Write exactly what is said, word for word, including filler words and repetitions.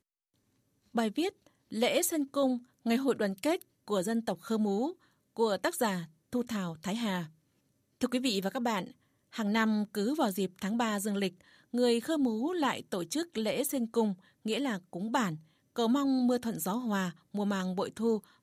Bài viết Lễ Sen Cung, Ngày hội đoàn kết của dân tộc Khơ Mú của tác giả Thu Thảo Thái Hà. Thưa quý vị và các bạn, hàng năm cứ vào dịp tháng ba dương lịch, người Khơ Mú lại tổ chức lễ Sen Cung, nghĩa là cúng bản, cầu mong mưa thuận gió hòa, mùa màng bội thu